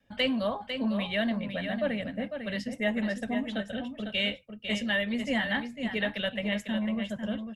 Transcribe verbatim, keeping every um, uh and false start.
tengo, tengo un millón en un mi millón cuenta corriente, por, por eso estoy haciendo esto con vosotros, porque, porque es una de mis dianas y quiero que lo tengáis también vosotros.